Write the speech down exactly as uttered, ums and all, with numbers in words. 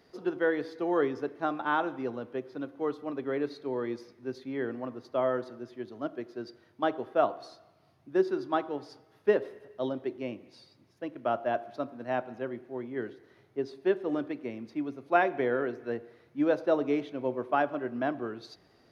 Listen to the various stories that come out of the Olympics, and of course, one of the greatest stories this year, and one of the stars of this year's Olympics is Michael Phelps. This is Michael's fifth Olympic Games. Think about that for something that happens every four years. His fifth Olympic Games. He was the flag bearer as the U S delegation of over five hundred members